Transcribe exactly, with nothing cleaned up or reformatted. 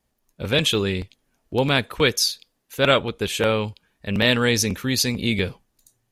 Eventually, Womack quits, fed up with the show and Man Ray's increasing ego.